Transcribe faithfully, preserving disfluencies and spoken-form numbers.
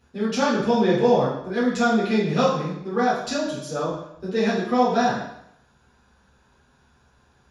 They were trying to pull me aboard, but every time they came to help me, the raft tilted so that they had to crawl back.